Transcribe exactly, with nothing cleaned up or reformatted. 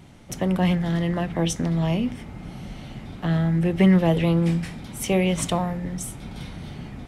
what's been going on in my personal life. Um, we've been weathering serious storms